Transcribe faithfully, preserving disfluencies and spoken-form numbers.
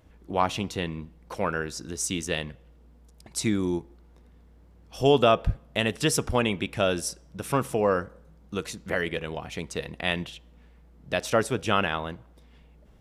Washington corners this season to hold up. And it's disappointing because the front four looks very good in Washington. And that starts with John Allen.